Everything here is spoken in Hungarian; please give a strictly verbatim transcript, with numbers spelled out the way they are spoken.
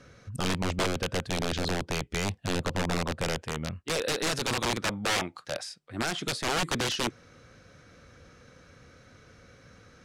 amit most beültetett végül is az o té pé ennek a programnak a keretében. Ezek azok, amiket a bank tesz. A másik az, hogy a működésünk